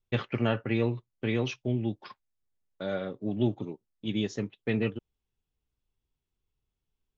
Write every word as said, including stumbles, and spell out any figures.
é retornar para ele, para eles com lucro. Ah, o lucro iria sempre depender